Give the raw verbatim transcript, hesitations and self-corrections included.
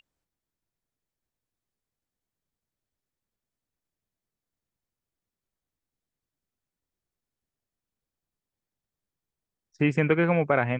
Sí, siento que como para gente